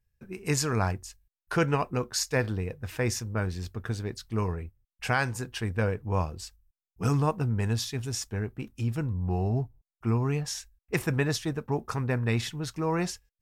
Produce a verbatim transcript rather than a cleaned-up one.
The Israelites could not look steadily at the face of Moses because of its glory, transitory though it was. Will not the ministry of the Spirit be even more glorious? If the ministry that brought condemnation was glorious,